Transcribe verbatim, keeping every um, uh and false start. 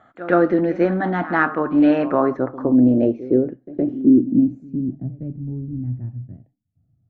Doeddwn nhw ddim yn adnabod neb oedd o'r cwmni neithiwr, felly nes i yfed mwy nag arfer.